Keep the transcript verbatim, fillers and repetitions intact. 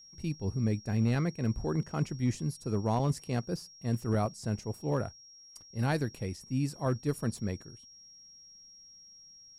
people who make dynamic and important contributions to the Rollins campus and throughout Central Florida. In either case, these are difference makers.